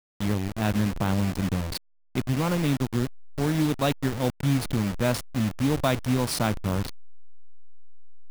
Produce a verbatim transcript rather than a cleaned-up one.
your admin filings and bills. If you run an angel group, or you would like your L Ps to invest in deal-by-deal sidecars,